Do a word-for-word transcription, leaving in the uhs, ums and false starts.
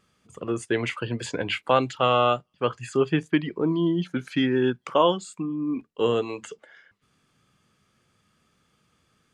Ist alles dementsprechend 'n bisschen entspannter. Ich mache nicht so viel für die Uni, ich bin viel draußen und